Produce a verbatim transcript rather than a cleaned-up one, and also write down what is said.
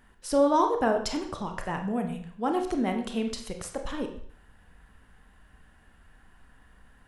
So along about ten o'clock that morning, one of the men came to fix the pipe.